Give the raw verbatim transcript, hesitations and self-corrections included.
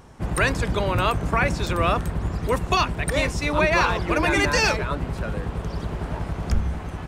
Rents are going up, prices are up. We're fucked. I can't see a way out. What am I gonna do? Found each other.